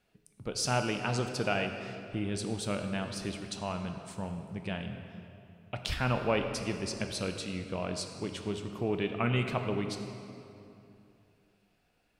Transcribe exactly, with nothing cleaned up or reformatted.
But sadly, as of today, he has also announced his retirement from the game. I cannot wait to give this episode to you guys, which was recorded only a couple of weeks